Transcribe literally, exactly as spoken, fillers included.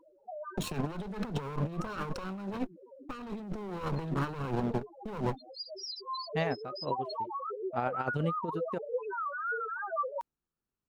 সেগুলো যদি একটু জবাবদিহিতার আওতায় আনা যায় তাহলে কিন্তু বেশ ভালো হয়। কিন্তু কি বলো? হ্যাঁ, তা তো অবশ্যই। আর আধুনিক প্রযুক্তি